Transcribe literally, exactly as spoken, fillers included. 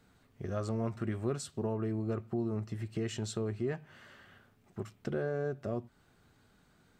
He doesn't want to reverse. Probably we gotta pull the notifications over here. Portrait out.